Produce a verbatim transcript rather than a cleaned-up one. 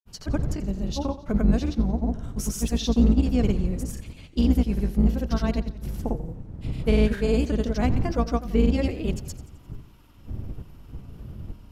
to put together short promotional or social media videos, even if you've never tried it before. They create a drag and drop video edit